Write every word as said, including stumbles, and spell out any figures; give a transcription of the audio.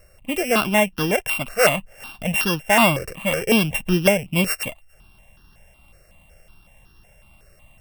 He did not like the looks of her, and so followed her in to prevent mischief.